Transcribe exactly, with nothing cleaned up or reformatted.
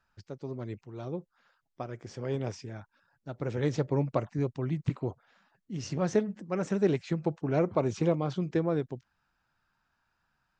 está todo manipulado para que se vayan hacia la preferencia por un partido político. Y si va a ser, van a ser de elección popular, pareciera más un tema de